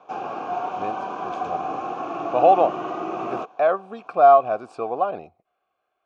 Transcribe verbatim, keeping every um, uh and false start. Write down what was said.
Mint is wonderful. But hold on, because every cloud has its silver lining.